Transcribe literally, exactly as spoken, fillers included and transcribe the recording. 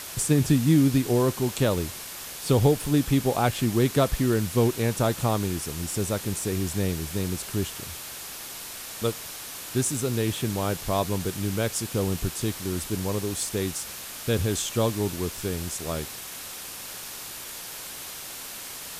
listening to you, the Oracle Kelly. So hopefully people actually wake up here and vote anti-communism. He says I can say his name. His name is Christian. Look, this is a nationwide problem, but New Mexico in particular has been one of those states that has struggled with things like